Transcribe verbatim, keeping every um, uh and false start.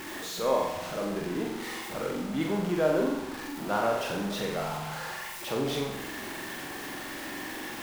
그래서 사람들이 바로 미국이라는 나라 전체가 정신